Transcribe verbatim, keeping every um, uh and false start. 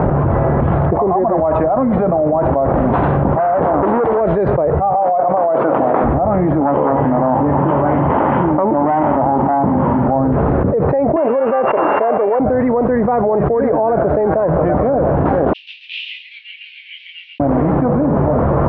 Well, I'm going to watch it. I don't usually don't watch boxing. I, I don't. You're going to watch this fight? I, I, I'm going to watch this one. I don't usually watch boxing at all. No rounds the whole time. It's boring. If Tank wins, what does that say? Down to one thirty, one thirty-five, one forty, all at the same time. It's good. Yeah. Man, he's still good.